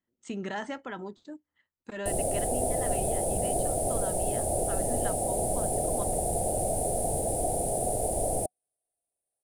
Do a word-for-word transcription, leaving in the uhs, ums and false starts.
sin gracia para muchos, pero desde que era niña la veía y de hecho todavía a veces la pongo cuando estoy como